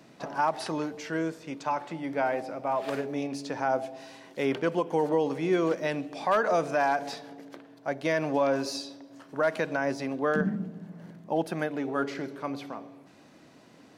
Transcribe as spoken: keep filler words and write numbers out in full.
To Absolute Truth. He talked to you guys about what it means to have a biblical worldview, and part of that, again, was recognizing where, ultimately, where truth comes from.